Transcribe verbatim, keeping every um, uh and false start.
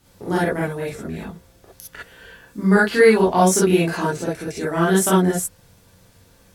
let it run away from you. Mercury will also be in conflict with Uranus on this